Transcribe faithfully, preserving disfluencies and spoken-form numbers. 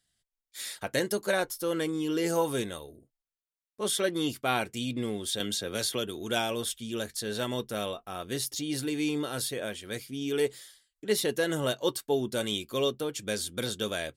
A tentokrát to není lihovinou. Posledních pár týdnů jsem se ve sledu událostí lehce zamotal a vystřízlivým asi až ve chvíli, kdy se tenhle odpoutaný kolotoč bez brzdové